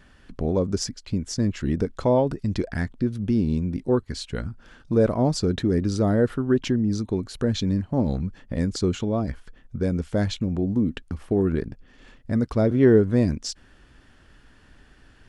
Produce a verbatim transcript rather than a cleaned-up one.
of the sixteenth century that called into active being the orchestra led also to a desire for richer musical expression in home and social life than the fashionable lute afforded, and the clavier evince